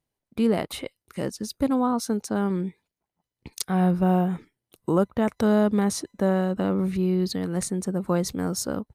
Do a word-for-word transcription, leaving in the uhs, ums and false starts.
do that shit, because it's been a while since um I've uh looked at the mess the the reviews or listened to the voicemails. So